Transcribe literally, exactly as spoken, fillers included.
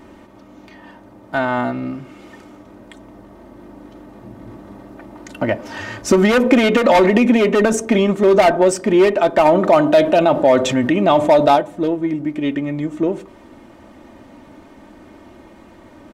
And okay, so we have created already created a screen flow that was create account, contact and opportunity. Now for that flow we will be creating a new flow.